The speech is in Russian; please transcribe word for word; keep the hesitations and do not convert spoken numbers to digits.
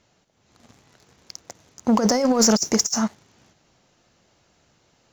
угадай возраст певца